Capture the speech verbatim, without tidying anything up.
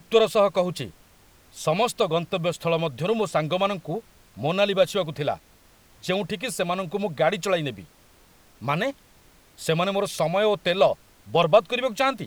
ଗୁରୁତ୍ୱର ସହ କହୁଛି, ସମସ୍ତ ଗନ୍ତବ୍ୟସ୍ଥଳ ମଧ୍ୟରୁ ମୋ ସାଙ୍ଗମାନଙ୍କୁ ମୋନାଲି ବାଛିବାକୁ ଥିଲା, ଯେଉଁଠିକି ସେମାନଙ୍କୁ ମୁଁ ଗାଡ଼ି ଚଳାଇ ନେବି। ମାନେ, ସେମାନେ ମୋର ସମୟ ଓ ତେଲ ବରବାଦ କରିବାକୁ ଚାହାନ୍ତି!